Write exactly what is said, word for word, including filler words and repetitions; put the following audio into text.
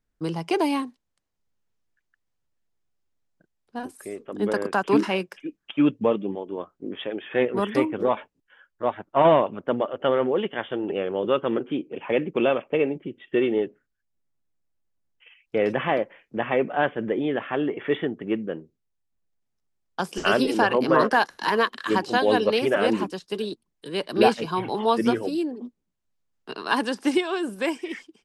اعملها كده يعني. اوكي، بس انت طب كنت هتقول كيوت. حاجة كيوت برضو الموضوع، مش مش فاكر مش برضو. فاكر راحت. راحت اه طب طب انا بقول لك عشان يعني موضوع، طب ما انت الحاجات دي كلها محتاجه ان انت تشتري ناس. يعني ده حي... ده هيبقى صدقيني ده حل افيشنت جدا اصل عن في ان فرق، ما هم انت انا يبقوا هتشغل موظفين ناس غير عندك. هتشتري غير لا، ماشي، انت هم هتشتريهم. موظفين. هتشتريهم ازاي؟